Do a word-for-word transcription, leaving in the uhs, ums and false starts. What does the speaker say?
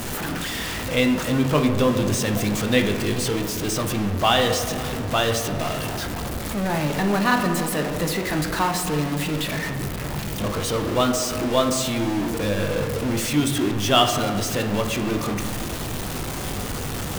And, and we probably don't do the same thing for negative, so it's there's something biased biased about it. Right, and what happens is that this becomes costly in the future. Okay, so once once you uh, refuse to adjust and understand what you will control,